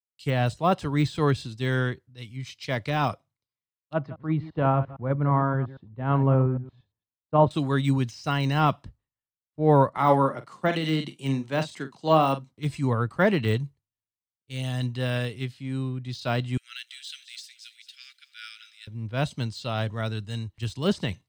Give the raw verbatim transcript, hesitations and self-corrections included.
Lots of resources there that you should check out. Lots of free stuff, webinars, downloads. It's also where you would sign up for our accredited investor club if you are accredited. And uh, if you decide you want to do some of these things that we talk about on the investment side rather than just listening.